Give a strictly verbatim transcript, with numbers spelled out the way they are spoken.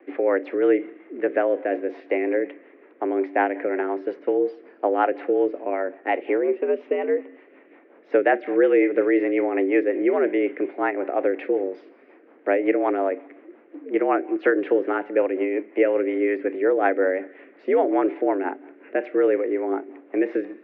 before. It's really developed as the standard amongst data code analysis tools. A lot of tools are adhering to this standard. So that's really the reason you want to use it. You want to be compliant with other tools, right? You don't want to like, you don't want certain tools not to be able to use, be able to be used with your library. So you want one format. That's really what you want. And this is